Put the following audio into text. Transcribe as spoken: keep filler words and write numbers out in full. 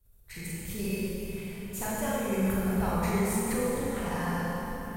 P 强降雨可能导致西周东海岸